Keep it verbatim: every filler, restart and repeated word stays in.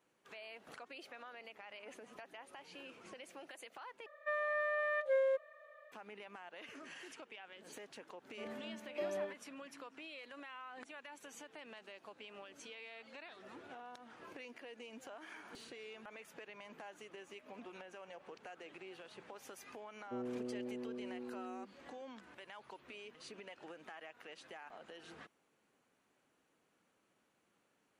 pe copii și pe mamele care sunt în situația asta și să le spun că se poate. Familie mare. Câți copii aveți? zece copii. Nu este greu să aveți mulți copii? Lumea în ziua de astăzi se teme de copii mulți. E greu, nu? Uh, prin credință. Și am experimentat zi de zi cum Dumnezeu ne-a purtat de grijă și pot să spun uh, cu certitudine că cum veneau copii și binecuvântarea creștea. Deci